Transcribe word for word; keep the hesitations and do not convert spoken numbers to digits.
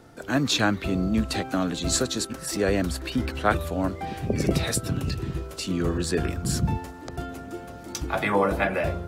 and champion new technologies such as C I M's Peak platform is a testament to your resilience. Happy Road F M Day.